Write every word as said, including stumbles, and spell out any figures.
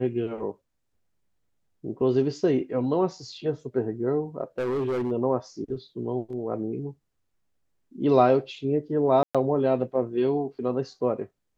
Supergirl. Inclusive isso aí, eu não assisti a Supergirl, até hoje eu ainda não assisto, não animo. E lá eu tinha que ir lá dar uma olhada para ver o final da história.